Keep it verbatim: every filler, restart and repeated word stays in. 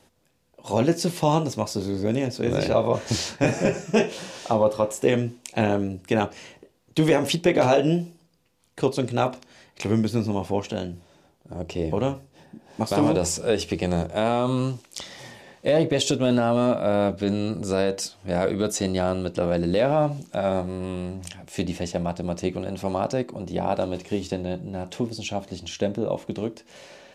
Rolle zu fahren. Das machst du sowieso nicht, das weiß Nein. ich, aber, aber trotzdem, ähm, genau. Du, wir haben Feedback erhalten, kurz und knapp. Ich glaube, wir müssen uns nochmal vorstellen. Okay. Oder? Machst Machen du wir das? Ich beginne. Ähm, Erik Bestut, mein Name. Äh, bin seit ja, über zehn Jahren mittlerweile Lehrer ähm, für die Fächer Mathematik und Informatik. Und ja, damit kriege ich den naturwissenschaftlichen Stempel aufgedrückt.